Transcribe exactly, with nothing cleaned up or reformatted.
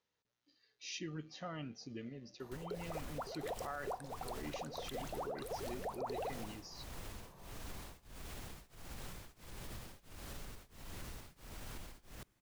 She returned to the Mediterranean and took part in operations to liberate the Dodecanese.